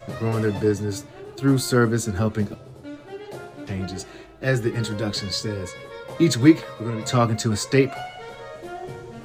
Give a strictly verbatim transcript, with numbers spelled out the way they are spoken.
growing their business through service and helping changes. As the introduction says, each week we're going to be talking to a state